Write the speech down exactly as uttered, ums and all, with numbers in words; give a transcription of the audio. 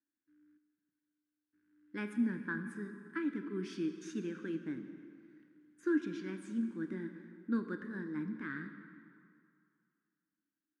来自暖房子爱的故事系列绘本，作者是来自英国的诺伯特·兰达。